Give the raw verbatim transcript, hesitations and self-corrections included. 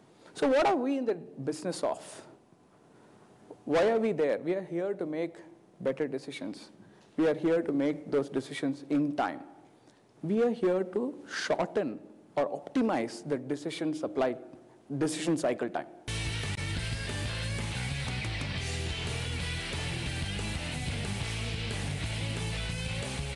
So what are we in the business of? Why are we there? We are here to make better decisions. We are here to make those decisions in time. We are here to shorten or optimize the decision supply, decision cycle time.